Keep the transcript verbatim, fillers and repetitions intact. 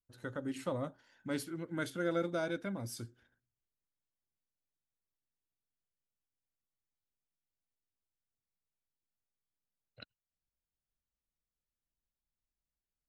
que eu acabei de falar, mas, mas pra galera da área é até massa.